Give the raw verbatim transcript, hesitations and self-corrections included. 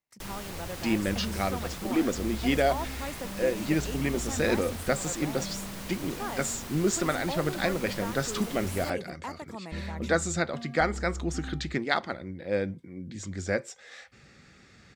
den Menschen gerade das Problem ist. Und nicht jeder, äh, jedes Problem ist dasselbe. Das ist eben das Ding, das müsste man eigentlich mal mit einrechnen. Und das tut man hier halt einfach nicht. Und das ist halt auch die ganz, ganz große Kritik in Japan an äh, diesem Gesetz.